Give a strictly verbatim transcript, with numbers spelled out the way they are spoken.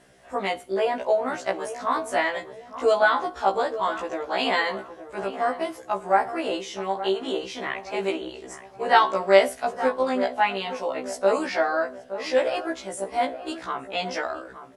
permits landowners in Wisconsin to allow the public onto their land for the purpose of recreational aviation activities, without the risk of crippling financial exposure should a participant become injured.